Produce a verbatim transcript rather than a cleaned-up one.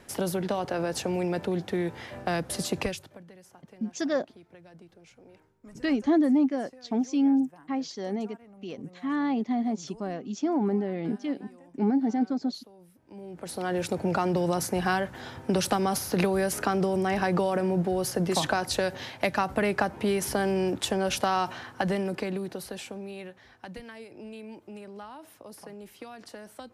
rezultateve që mund me tull ty psiqikisht përderisa ti në shumë i pregaditur shumë mirë。对他的那个重新开始的那个点太太太奇怪了。以前我们的人就我们好像做错事。Mu personalisht nuk më ka ndodhur asnjëherë, ndoshta mas lojës ka ndodhur ndaj hajgare më bo se diçka që e ka prekat pjesën që ndoshta Adin nuk e lut ose shumë mirë. Adin ai një një llaf ose një fjalë që e thot